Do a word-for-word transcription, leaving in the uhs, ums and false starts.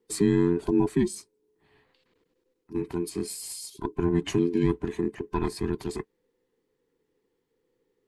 sea home office. Entonces aprovecho el día, por ejemplo, para hacer otras